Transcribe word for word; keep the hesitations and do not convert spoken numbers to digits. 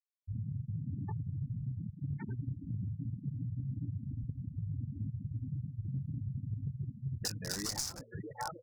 And there you have it. There you have it.